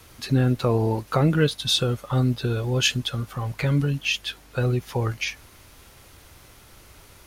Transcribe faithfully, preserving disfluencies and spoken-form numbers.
Continental Congress to serve under Washington from Cambridge to Valley Forge.